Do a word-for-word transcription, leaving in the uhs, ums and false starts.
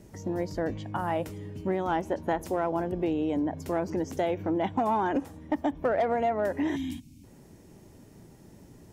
In research, I realized that that's where I wanted to be, and that's where I was going to stay from now on, forever and ever.